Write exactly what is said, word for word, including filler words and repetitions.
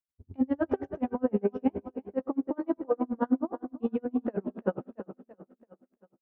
En el otro extremo del eje se compone por un mango y un interruptor.